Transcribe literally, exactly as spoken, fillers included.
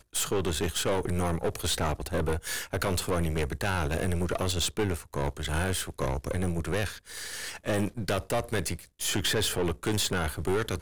schulden zich zo enorm opgestapeld hebben. Hij kan het gewoon niet meer betalen. En hij moet al zijn spullen verkopen, zijn huis verkopen. En hij moet weg. En dat dat met die succesvolle kunstenaar gebeurt, dat